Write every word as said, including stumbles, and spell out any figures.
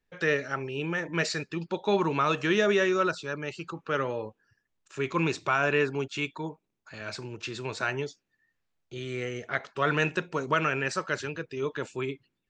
Te- A mí me, me sentí un poco abrumado. Yo ya había ido a la Ciudad de México, pero fui con mis padres muy chico, eh, hace muchísimos años. Y eh, actualmente, pues bueno, en esa ocasión que te digo que fui,